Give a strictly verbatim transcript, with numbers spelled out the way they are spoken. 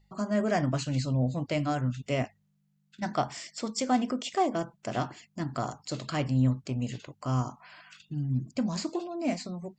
わかんないぐらいの場所にその本店があるので、なんか、そっち側に行く機会があったら、なんか、ちょっと帰りに寄ってみるとか、うん。でも、あそこのね、その北